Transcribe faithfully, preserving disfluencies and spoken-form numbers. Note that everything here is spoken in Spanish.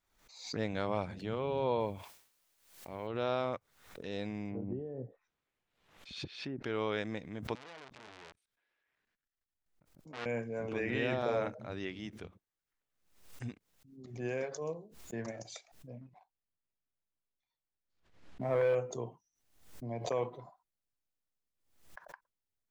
Venga, va. Yo ahora Los en... diez. Sí, sí, pero eh, me, me pon- Eh, ya pondré a, Dieguito, a Dieguito. Diego y Messi. Venga. A ver tú, me toca.